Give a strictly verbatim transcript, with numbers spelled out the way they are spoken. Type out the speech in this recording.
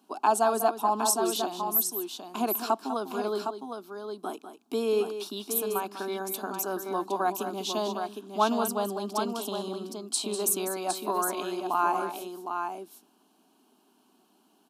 As I was at Polymer Solutions, I had a couple of really, couple of really like big peaks in my career in terms of local recognition. One was when LinkedIn came to this area for a live